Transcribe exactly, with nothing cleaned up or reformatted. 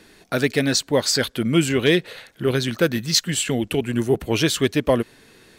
Avec un espoir certes mesuré, le résultat des discussions autour du nouveau projet souhaité par le